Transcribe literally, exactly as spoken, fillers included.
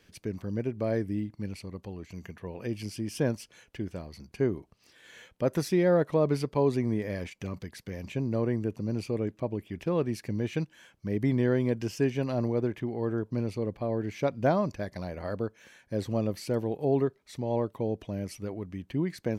It's been permitted by the Minnesota Pollution Control Agency since two thousand two. But the Sierra Club is opposing the ash dump expansion, noting that the Minnesota Public Utilities Commission may be nearing a decision on whether to order Minnesota Power to shut down Taconite Harbor as one of several older, smaller coal plants that would be too expensive